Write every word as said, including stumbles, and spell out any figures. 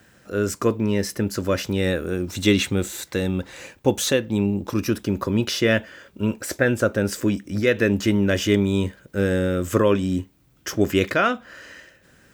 Zgodnie z tym, co właśnie widzieliśmy w tym poprzednim króciutkim komiksie, spędza ten swój jeden dzień na ziemi w roli człowieka.